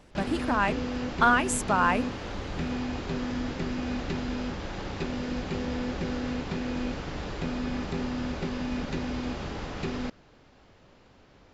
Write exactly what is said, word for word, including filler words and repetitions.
But he cried, "I spy."